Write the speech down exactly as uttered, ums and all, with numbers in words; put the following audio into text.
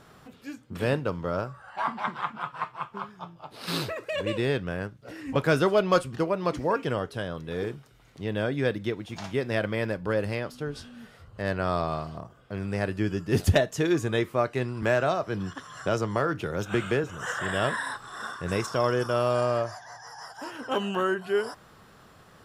Vend them, bruh. We did, man. Because there wasn't much there wasn't much work in our town, dude. You know, you had to get what you could get, and they had a man that bred hamsters, and uh, and then they had to do the, the tattoos, and they fucking met up, and that was a merger. That's big business, you know. And they started uh, a merger.